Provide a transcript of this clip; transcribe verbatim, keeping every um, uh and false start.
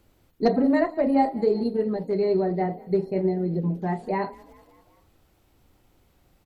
La primera feria del libro en materia de igualdad de género y democracia